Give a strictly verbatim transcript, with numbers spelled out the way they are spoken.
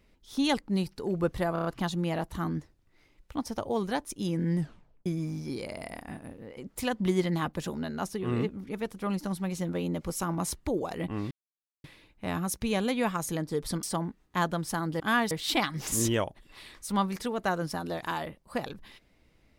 helt nytt, obeprövat, kanske mer att han på något sätt har åldrats in i, till att bli den här personen. Alltså, mm. jag, jag vet att Rolling Stones magasin var inne på samma spår. Mm. Eh, han spelar ju Hustle en typ som, som Adam Sandler är känns. Ja. Så man vill tro att Adam Sandler är själv.